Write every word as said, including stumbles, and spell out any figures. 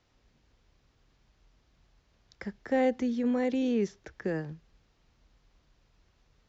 какая ты юмористка